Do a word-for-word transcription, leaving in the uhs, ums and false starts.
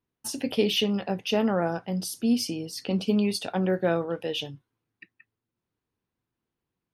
Classification of genera and species continues to undergo revision.